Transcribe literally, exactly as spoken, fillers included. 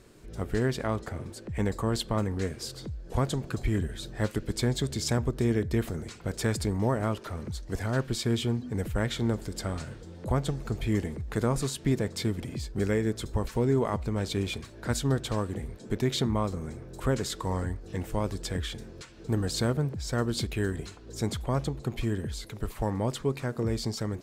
of various outcomes and their corresponding risks. Quantum computers have the potential to sample data differently by testing more outcomes with higher precision in a fraction of the time. Quantum computing could also speed activities related to portfolio optimization, customer targeting, prediction modeling, credit scoring, and fraud detection. Number seven, cybersecurity. Since quantum computers can perform multiple calculations simultaneously,